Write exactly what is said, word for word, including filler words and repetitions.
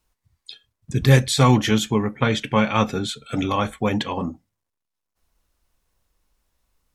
The dead soldiers were replaced by others and life went on.